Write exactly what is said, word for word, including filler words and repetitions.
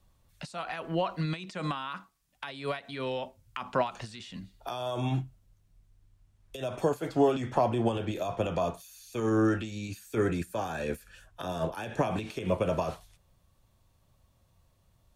So at what metre mark are you at your upright position? Um, in a perfect world, you probably want to be up at about thirty, thirty-five. Um, I probably came up at about